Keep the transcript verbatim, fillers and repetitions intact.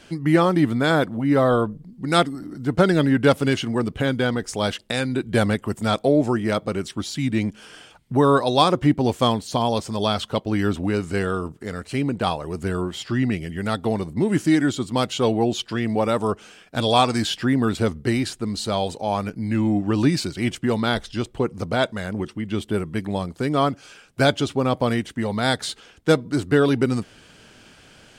Beyond even that, we are not, depending on your definition, we're in the pandemic slash endemic. It's not over yet, but it's receding, where a lot of people have found solace in the last couple of years with their entertainment dollar, with their streaming. And you're not going to the movie theaters as much, so we'll stream whatever. And a lot of these streamers have based themselves on new releases. H B O Max just put The Batman, which we just did a big, long thing on. That just went up on H B O Max. That has barely been in the